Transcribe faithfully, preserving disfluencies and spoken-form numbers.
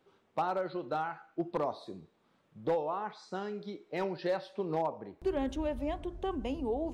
para ajudar o próximo. Doar sangue é um gesto nobre. Durante o evento também houve